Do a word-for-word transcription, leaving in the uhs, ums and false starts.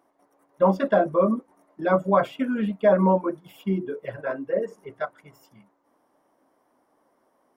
Dans cet album, la voix chirurgicalement modifiée de Hernández est appréciée.